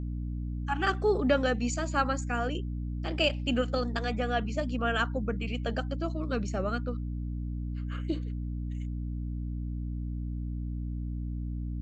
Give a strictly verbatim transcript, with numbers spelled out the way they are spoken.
Karena aku udah nggak bisa sama sekali, kan kayak tidur telentang aja nggak bisa, gimana aku berdiri tegak itu aku nggak bisa banget tuh.